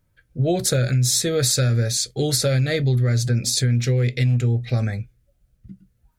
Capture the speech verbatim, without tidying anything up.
Water and sewer service also enabled residents to enjoy indoor plumbing.